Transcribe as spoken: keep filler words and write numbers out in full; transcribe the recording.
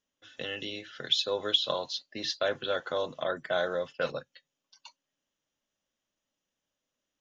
Affinity for silver salts, these fibers are called argyrophilic.